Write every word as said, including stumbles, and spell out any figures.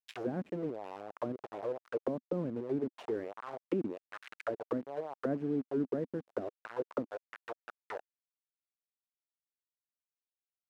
Eventually, when power was also emulated Syria, Syria gradually to break herself out from